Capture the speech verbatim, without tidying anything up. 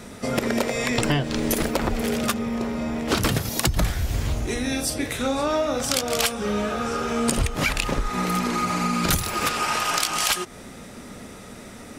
It's because of you.